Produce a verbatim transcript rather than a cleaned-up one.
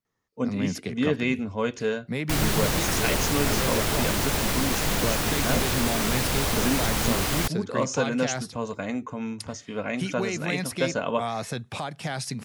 Und I mean, ich wir company. reden heute Maybe über das eins null des VfB am siebten Bundesligaspieltag. Wir sind so gut aus der Länderspielpause reingekommen, fast wie wir reingestartet, das ist eigentlich noch besser, aber podcasting